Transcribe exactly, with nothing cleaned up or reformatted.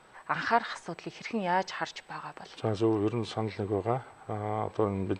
анхаарах асуудлыг хэрхэн яаж харж байгаа бол? За зөв, ер нь санал нэг байгаа. Аа одоо бид